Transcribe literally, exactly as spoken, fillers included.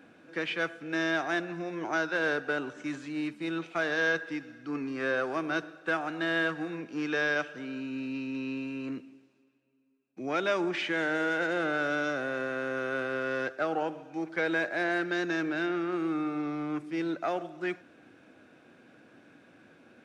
كشفنا عنهم عذاب الخزي في الحياة الدنيا ومتعناهم إلى حين ولو شاء ربك لآمن من في الأرض